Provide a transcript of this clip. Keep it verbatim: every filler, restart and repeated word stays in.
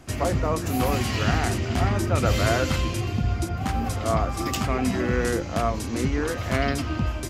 five thousand dollars grand. Ah, that's not that bad. Uh, six hundred um, mayor and